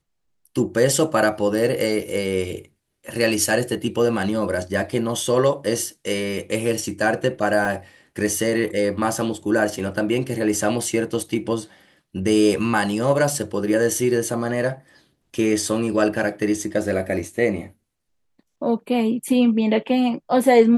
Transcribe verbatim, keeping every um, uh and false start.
tu peso para poder eh, eh, realizar este tipo de maniobras, ya que no solo es eh, ejercitarte para crecer eh, masa muscular, sino también que realizamos ciertos tipos de maniobras, se podría decir de esa manera, que son igual características de la calistenia. Ok, sí, mira que, o sea, es